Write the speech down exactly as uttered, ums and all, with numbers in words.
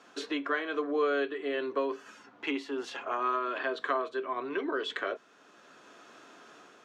The grain of the wood in both pieces uh, has caused it on numerous cuts.